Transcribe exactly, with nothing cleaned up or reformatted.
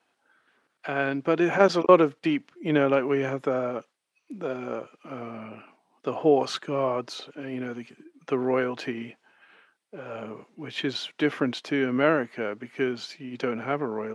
and but it has a lot of deep, you know, like we have the the uh, the horse guards, uh, you know, the the royalty, uh, which is different to America because you don't have a royal.